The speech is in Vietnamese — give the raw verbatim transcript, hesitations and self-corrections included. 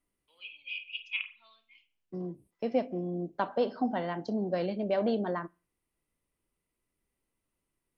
đối về thể trạng hơn ấy. Ừ. Cái việc tập ấy không phải làm cho mình gầy lên hay béo đi, mà làm